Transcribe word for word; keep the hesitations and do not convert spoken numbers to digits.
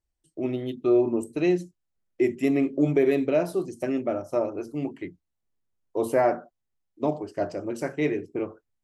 un niñito de unos tres, eh, tienen un bebé en brazos y están embarazadas. Es como que, o sea, no, pues cacha, no exageres, pero